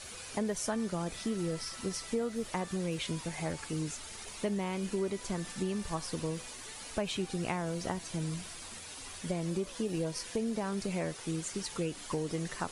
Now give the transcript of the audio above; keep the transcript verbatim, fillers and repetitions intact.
And the sun god Helios was filled with admiration for Heracles, the man who would attempt the impossible by shooting arrows at him. Then did Helios fling down to Heracles his great golden cup,